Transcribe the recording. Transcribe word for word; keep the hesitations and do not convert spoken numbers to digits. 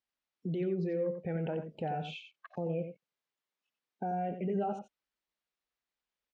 due zero payment type cash on it, and it is asked